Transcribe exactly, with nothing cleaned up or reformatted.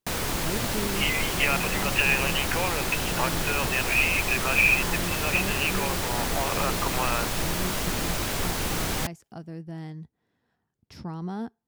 Il y a du matériel agricole, des tracteurs, des rugies, des machines, des paysages agricoles, comme un... Other than trauma